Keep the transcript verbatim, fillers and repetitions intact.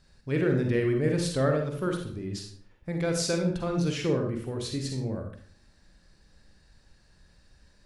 Later in the day, we made a start on the first of these and got seven tons ashore before ceasing work.